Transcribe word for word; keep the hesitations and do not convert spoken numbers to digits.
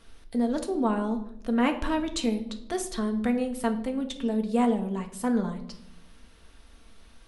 In a little while the magpie returned, this time bringing something which glowed yellow like sunlight.